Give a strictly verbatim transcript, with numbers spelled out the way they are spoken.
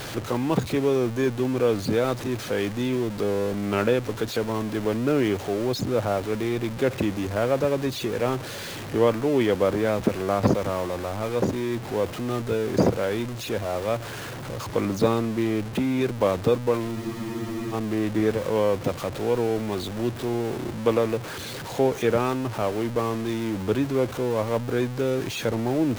لکه مخکې به د دې دومره زیاتې فایدې او د نړۍ په کچه باندې به نه وي، خو اوس د هغه ډېرې ګټې دي. هغه دغه دی چې ایران یوه لویه بریا تر لاسه راوړله. هغسې قوتونه د اسرائیل چې هغه خپل ځان به ډېر بهادر بلل، به ډېر طاقتور او مضبوط بلل، خو ایران هغوی باندې برید وکړ او هغه برید شرمونکی